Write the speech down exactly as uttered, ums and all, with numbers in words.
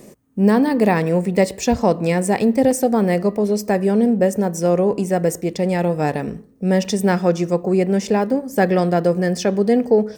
Na nagraniu widać przechodnia zainteresowanego pozostawionym bez nadzoru i zabezpieczenia rowerem. Mężczyzna chodzi wokół jednośladu, zagląda do wnętrza budynku